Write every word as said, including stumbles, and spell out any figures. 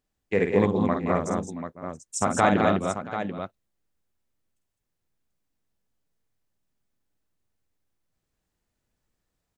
Gerek onu bulmak lazım. Bulmak lazım. Sa galiba, galiba, galiba.